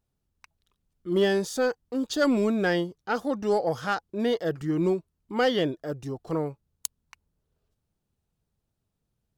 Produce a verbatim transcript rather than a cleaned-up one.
Miɛnsa nkyɛmu nnan ahodoɔ ɔha ne aduonu ma yɛn aduɔkron.